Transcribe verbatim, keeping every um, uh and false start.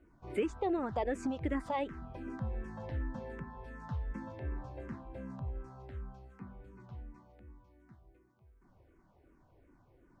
ぜひともお楽しみください。